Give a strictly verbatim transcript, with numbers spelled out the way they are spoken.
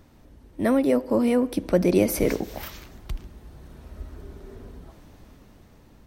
Não lhe ocorreu que poderia ser oco.